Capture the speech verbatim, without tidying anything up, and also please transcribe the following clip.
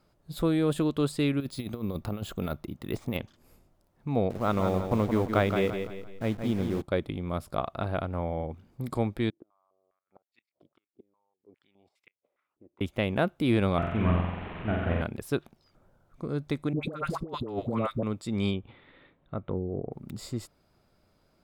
そういうお仕事をしているうちにどんどん楽しくなっていってですね、もうあの、あのこの業界で、アイティー の業界といいますか、ああのコンピューターの知識を武器にしてやっていきたいなっていうのが今の段階なんです。テクニカルサポートを行う後に、あとシス